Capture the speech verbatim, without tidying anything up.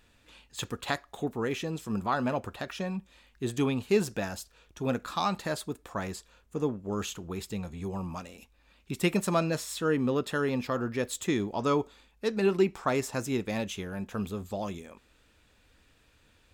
is to protect corporations from environmental protection, is doing his best to win a contest with Price for the worst wasting of your money. He's taken some unnecessary military and charter jets too, although admittedly Price has the advantage here in terms of volume.